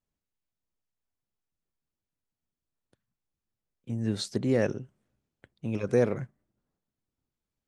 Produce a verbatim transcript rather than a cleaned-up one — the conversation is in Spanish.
Industrial. Inglaterra.